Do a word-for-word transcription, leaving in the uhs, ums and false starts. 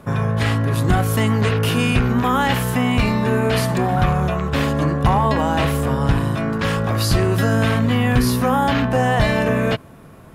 There's nothing to keep my fingers warm, and all I find are souvenirs from bed.